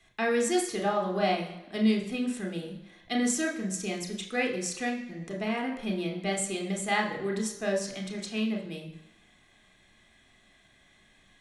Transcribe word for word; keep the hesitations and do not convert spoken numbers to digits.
I resisted all the way, a new thing for me, and a circumstance which greatly strengthened the bad opinion Bessie and Miss Abbott were disposed to entertain of me.